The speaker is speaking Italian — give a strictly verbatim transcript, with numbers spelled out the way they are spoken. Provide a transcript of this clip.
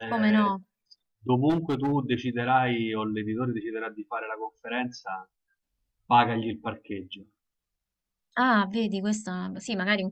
Come Eh, no? Dovunque tu deciderai o l'editore deciderà di fare la conferenza, pagagli il parcheggio. Ah, vedi, questa sì, magari un